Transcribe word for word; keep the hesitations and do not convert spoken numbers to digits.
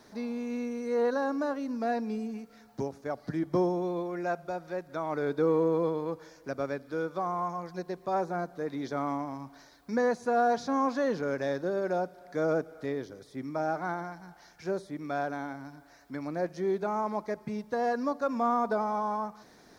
Et la marine m'a mis pour faire plus beau la bavette dans le dos. La bavette devant, je n'étais pas intelligent. Mais ça a changé, je l'ai de l'autre côté. Je suis marin, je suis malin. Mais mon adjudant, mon capitaine, mon commandant,